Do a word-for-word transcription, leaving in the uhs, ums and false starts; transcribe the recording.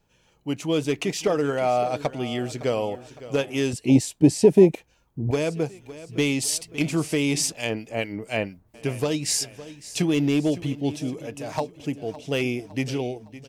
which was a Kickstarter uh, a couple of years ago that is a specific web-based interface and and and device to enable people to uh, to help people play digital